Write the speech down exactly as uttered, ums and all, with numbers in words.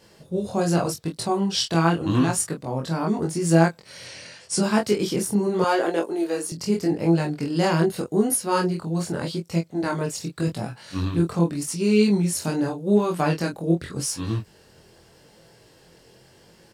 Hochhäuser aus Beton, Stahl und mhm. Glas gebaut haben. Und sie sagt, so hatte ich es nun mal an der Universität in England gelernt. Für uns waren die großen Architekten damals wie Götter. Mhm. Le Corbusier, Mies van der Rohe, Walter Gropius. Mhm.